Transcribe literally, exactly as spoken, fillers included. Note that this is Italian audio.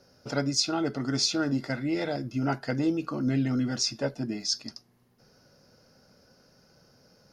La tradizionale progressione di carriera di un accademico nelle università tedesche.